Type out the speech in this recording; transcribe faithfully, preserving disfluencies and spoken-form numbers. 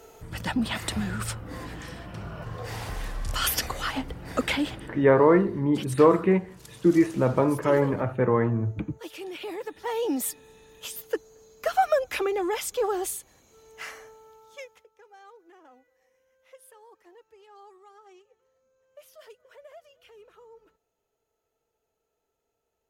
But then we have to move. Fast and quiet, okay? Jaroj, mi zorge studis la bankajn aferojn. I can hear the planes. It's the government coming to rescue us. You can come out now. It's all gonna be all right. It's like when Eddie came home.